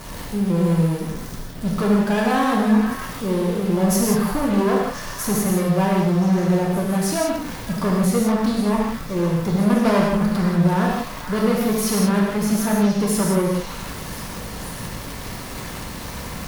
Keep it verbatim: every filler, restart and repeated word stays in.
Eh, y como cada año, eh, el once de julio, se celebra el Día de la Población, y con ese motivo eh, tenemos la oportunidad de reflexionar precisamente sobre